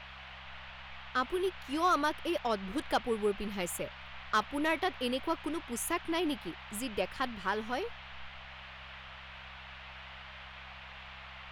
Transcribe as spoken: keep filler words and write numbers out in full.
আপুনি কিয় আমাক এই অদ্ভুত কাপোৰবোৰ পিন্ধাইছে? আপোনাৰ তাত এনেকুৱা কোনো পোছাক নাই নেকি যি দেখাত ভাল হয়?